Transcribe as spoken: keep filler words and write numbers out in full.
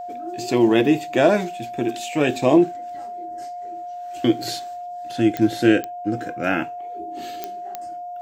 it's all ready to go. Just put it straight on. It's, so you can see it. Look at that.